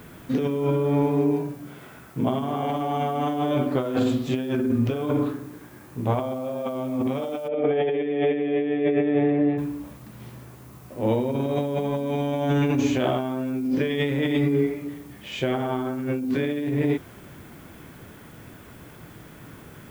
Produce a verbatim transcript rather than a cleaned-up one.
तु मा कश्चित् दुःख भाग् भवेत्। ओम शांति शांति।